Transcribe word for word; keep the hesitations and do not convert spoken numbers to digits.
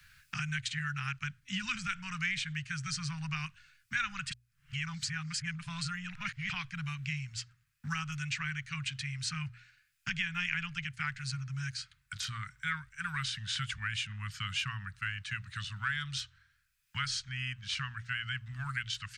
uh, next year or not. But you lose that motivation because this is all about, man, I want to, you know, see how I'm game falls there. You know, talking about games rather than trying to coach a team. So again, I, I don't think it factors into the mix. It's an inter- interesting situation with uh, Sean McVay too, because the Rams, less need Sean McVay. They've mortgaged a